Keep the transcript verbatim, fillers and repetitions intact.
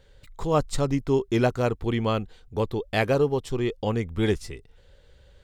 বৃক্ষআচ্ছাদিত এলাকার পরিমাণ গত এগারো বছরে অনেক বেড়েছে